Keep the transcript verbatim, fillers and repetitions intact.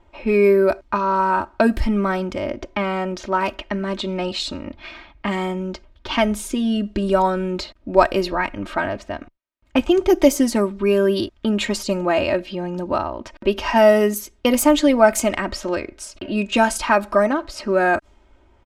who are open-minded and like imagination and can see beyond what is right in front of them. I think that this is a really interesting way of viewing the world because it essentially works in absolutes. You just have grown-ups who are